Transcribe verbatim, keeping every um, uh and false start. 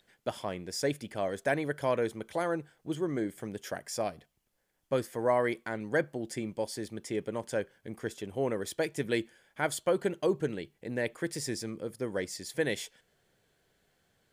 behind the safety car as Danny Ricciardo's McLaren was removed from the track side. Both Ferrari and Red Bull team bosses Mattia Binotto and Christian Horner respectively have spoken openly in their criticism of the race's finish,